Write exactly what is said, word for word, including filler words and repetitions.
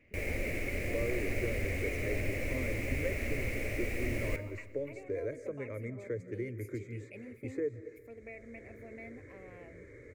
Response there. That's something I'm interested in because you you said for the betterment of women. Um,